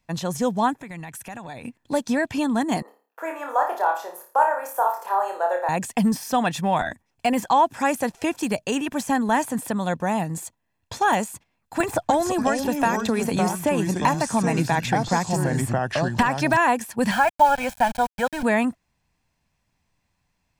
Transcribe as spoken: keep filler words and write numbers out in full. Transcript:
essentials you'll want for your next getaway, like European linen, premium luggage options, buttery soft Italian leather bags, and so much more. And is all priced at fifty to eighty percent less than similar brands. Plus, Quince only Quince works with factories that use safe and ethical manufacturing practices. Manufacturing Pack your bags with high-quality essentials you'll be wearing